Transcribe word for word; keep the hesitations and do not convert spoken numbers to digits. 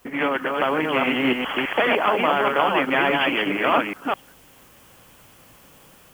ပြီးတော့ဘာလို့လဲအဲ့ဒီအောက်မှာတော့အများကြီးရှိတယ်နော်